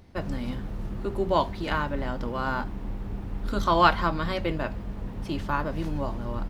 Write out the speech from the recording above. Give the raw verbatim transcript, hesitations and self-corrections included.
แบบไหนอะคือกูบอก พี อาร์ ไปแล้วแต่ว่าคือเขาอะทำมาให้เป็นแบบสีฟ้าแบบที่มึงบอกแล้วอะ